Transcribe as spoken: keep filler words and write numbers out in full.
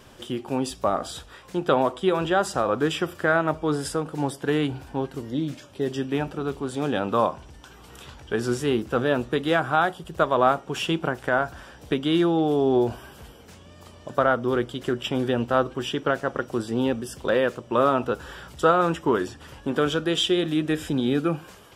aqui com espaço. Então, aqui onde é a sala, deixa eu ficar na posição que eu mostrei no outro vídeo, que é de dentro da cozinha olhando, ó. Usei, tá vendo? Peguei a rack que tava lá, puxei pra cá, peguei o aparador aqui que eu tinha inventado, puxei pra cá pra cozinha, bicicleta, planta, um monte de coisa. Então já deixei ali definido,